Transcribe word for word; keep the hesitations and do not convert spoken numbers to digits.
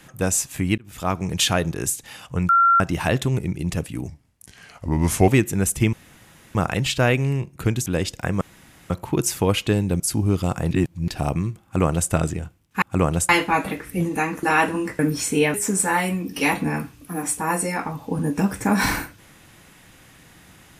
das für jede Befragung entscheidend ist. Und die Haltung im Interview. Aber bevor wir jetzt in das Thema einsteigen, könntest du vielleicht einmal mal kurz vorstellen, damit Zuhörer ein Bild haben. Hallo Anastasia. Hallo Anastasia. Hi Patrick, vielen Dank für die Einladung. Ich freue mich sehr zu sein. Gerne Anastasia, auch ohne Doktor.